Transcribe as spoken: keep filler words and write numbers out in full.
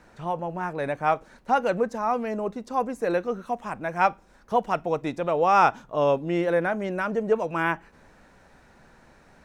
ชอบมากๆเลยนะครับถ้าเกิดเมื่อเช้าเมนูที่ชอบพิเศษเลยก็คือข้าวผัดนะครับข้าวผัดปกติจะแบบว่าเอ่อมีอะไรนะมีน้ำเยิ้มๆออกมา